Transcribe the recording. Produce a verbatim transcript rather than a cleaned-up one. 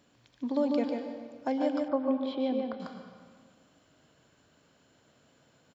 Блогер Олег Павлюченко.